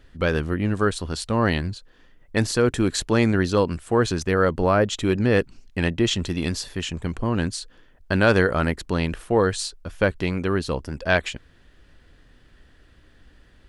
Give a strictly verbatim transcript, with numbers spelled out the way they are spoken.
by the universal historians, and so to explain the resultant forces they are obliged to admit, in addition to the insufficient components, another unexplained force affecting the resultant action.